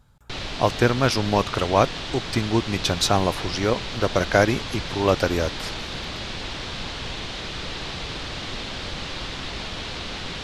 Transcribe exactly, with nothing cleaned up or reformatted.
El terme és un mot creuat obtingut mitjançant la fusió de precari i proletariat.